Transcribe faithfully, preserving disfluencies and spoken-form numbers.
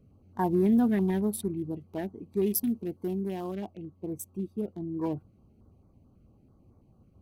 Habiendo ganado su libertad, Jason pretende ahora el prestigio en Gore.